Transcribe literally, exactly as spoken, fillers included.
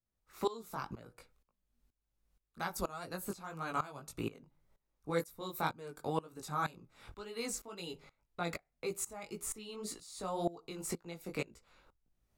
full fat milk. That's what I, that's the timeline I want to be in, where it's full fat milk all of the time. But it is funny, like, it's, it seems so insignificant,